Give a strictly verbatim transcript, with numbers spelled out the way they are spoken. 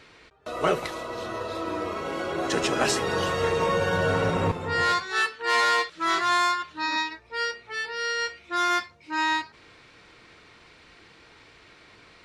Welcome to Jurassic Park.